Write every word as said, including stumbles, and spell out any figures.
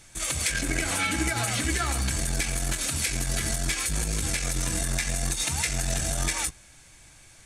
Here we go, here we go, here we go.